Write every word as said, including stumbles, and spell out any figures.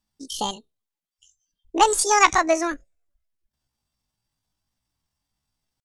pixels. Même s'il n'y en a pas besoin.